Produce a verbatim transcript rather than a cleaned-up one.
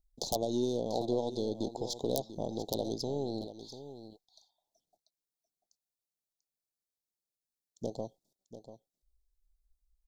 travailler en dehors de, des cours scolaires, hein, donc à la maison ou... D'accord, d'accord.